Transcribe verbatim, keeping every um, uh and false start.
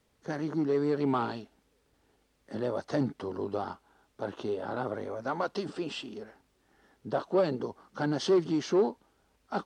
Carichi le veri mai. E leva tanto lo dà, perché l'avreva da mattina fin sera. Da quando che ne sei su, a